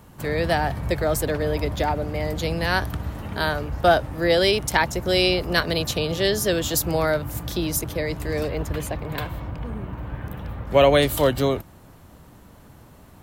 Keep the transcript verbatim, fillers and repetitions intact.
Through that, the girls did a really good job of managing that. Um, but really, tactically, not many changes. It was just more of keys to carry through into the second half. What a way for Julie.